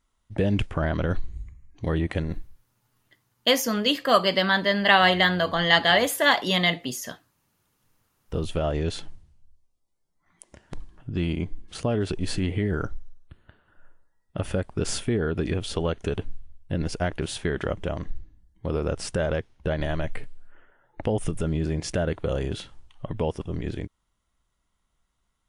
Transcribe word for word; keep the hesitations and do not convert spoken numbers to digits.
bend parameter where you can... Es un disco que te mantendrá bailando con la cabeza y en el piso. Those values. The sliders that you see here affect the sphere that you have selected in this active sphere dropdown, whether that's static, dynamic, both of them using static values, or both of them using